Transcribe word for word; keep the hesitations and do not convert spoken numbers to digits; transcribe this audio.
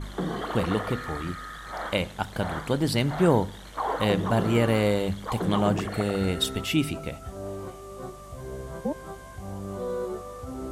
quello che poi è accaduto. Ad esempio eh, barriere tecnologiche specifiche.